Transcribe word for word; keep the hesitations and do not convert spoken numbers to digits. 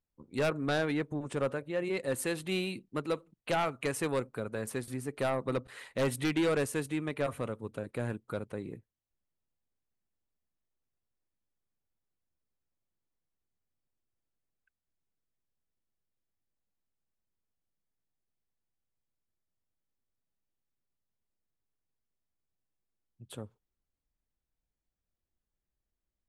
यार मैं ये पूछ रहा था कि यार ये एसएसडी मतलब क्या कैसे वर्क करता है, एसएसडी से क्या मतलब, एचडीडी और एसएसडी में क्या फर्क होता है, क्या हेल्प करता है ये? अच्छा।